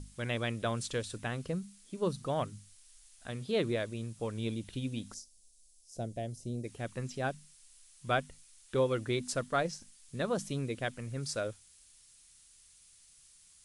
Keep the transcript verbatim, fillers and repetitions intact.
When I went downstairs to thank him, he was gone. And here we have been for nearly three weeks, sometimes seeing the captain's yacht, but, to our great surprise, never seeing the captain himself.